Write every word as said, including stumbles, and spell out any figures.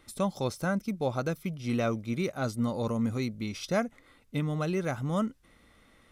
دوستان خواستند که با هدف جلوگیری از ناآرامی‌های بیشتر امام علی رحمان